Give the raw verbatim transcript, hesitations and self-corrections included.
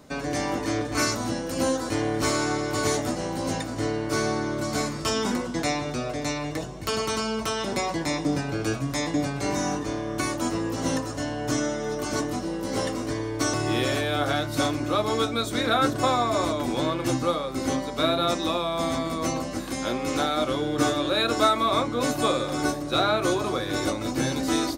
Some trouble with my sweetheart's pa. One of my brothers was a bad outlaw, and I rode her later by my uncle's bug as I rode away on the Tennessee